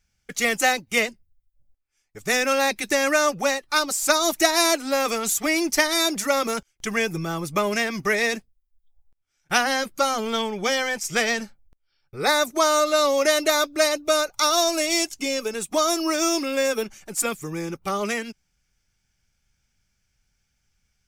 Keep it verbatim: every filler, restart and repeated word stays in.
a chance I get. If they don't like it, they're all wet. I'm a soft-eyed lover, swing-time drummer. To rhythm I was born and bred. I've followed where it's led. Life wallowed and I bled, but all it's given is one room living and suffering appalling.